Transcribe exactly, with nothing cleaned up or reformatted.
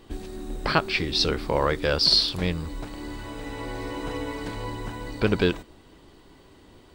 patchy so far, I guess. I mean, been a bit